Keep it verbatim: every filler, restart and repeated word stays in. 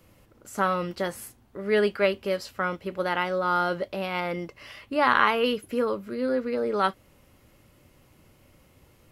some just really great gifts from people that I love, and yeah, I feel really, really lucky.